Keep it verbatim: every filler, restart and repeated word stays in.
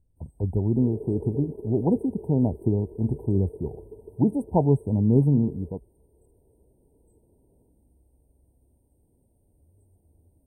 or deleting your creativity? What if you could turn that fear into creative fuel? We've just published an amazing new ebook